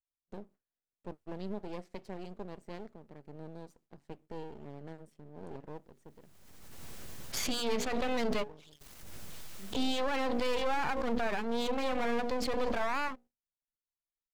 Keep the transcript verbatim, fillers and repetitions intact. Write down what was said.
por lo mismo que ya es fecha bien comercial, como para que no nos afecte la ganancia, ¿no?, de la ropa, etcétera. Sí, exactamente. Y bueno, te iba a contar, a mí me llamaron la atención del trabajo,